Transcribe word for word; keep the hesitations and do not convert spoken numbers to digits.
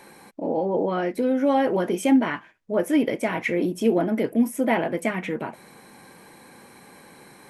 我我我就是说我得先把我自己的价值以及我能给公司带来的价值把